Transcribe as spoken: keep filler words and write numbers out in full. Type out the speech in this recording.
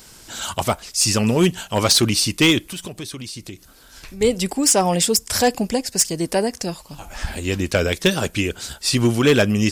Enfin, s'ils en ont une, on va solliciter tout ce qu'on peut solliciter. Mais du coup, ça rend les choses très complexes parce qu'il y a des tas d'acteurs, quoi. Il y a des tas d'acteurs, et puis, si vous voulez, l'administration